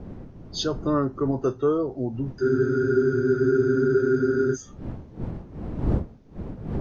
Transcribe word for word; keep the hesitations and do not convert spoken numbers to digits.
Certains commentateurs ont douté.